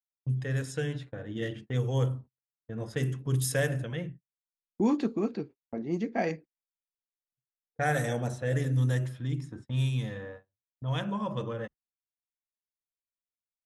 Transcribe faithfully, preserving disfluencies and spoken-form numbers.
Interessante, cara. E é de terror. Eu não sei, tu curte série também? Curto, curto. Pode indicar aí. Cara, é uma série no Netflix, assim, é... não é nova agora,